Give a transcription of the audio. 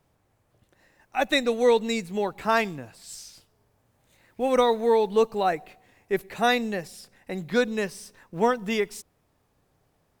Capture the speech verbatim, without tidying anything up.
I think the world needs more kindness. What would our world look like if kindness and goodness weren't the extent